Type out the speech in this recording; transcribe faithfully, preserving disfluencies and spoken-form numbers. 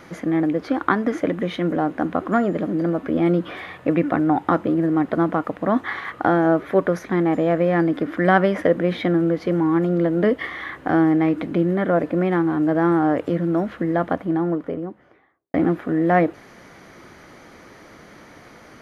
நடந்துச்சு. அந்த celebration vlog தான் பார்க்கணும். இதில் வந்து நம்ம பிரியாணி எப்படி பண்ணோம் அப்படிங்கிறது மட்டும் தான் பார்க்க போகிறோம். ஃபோட்டோஸ்லாம் நிறையாவே அன்றைக்கி ஃபுல்லாகவே செலிப்ரேஷன் இருந்துச்சு. மார்னிங்லேருந்து நைட்டு டின்னர் வரைக்குமே நாங்கள் அங்கே தான் இருந்தோம். ஃபுல்லாக பார்த்திங்கன்னா உங்களுக்கு தெரியும், பார்த்திங்கன்னா ஃபுல்லாக